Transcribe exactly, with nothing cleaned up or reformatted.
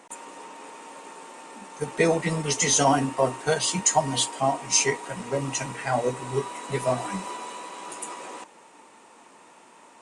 The building was designed by Percy Thomas Partnership and Renton Howard Wood Devine.